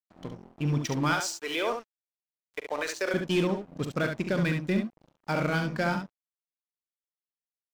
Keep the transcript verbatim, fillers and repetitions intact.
y mucho más de León, que con este retiro pues prácticamente arranca